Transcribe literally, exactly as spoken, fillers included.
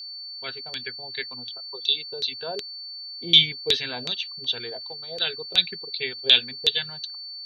básicamente como que conozcan cositas y tal. Y pues en la noche como salir a comer algo tranqui porque realmente allá no es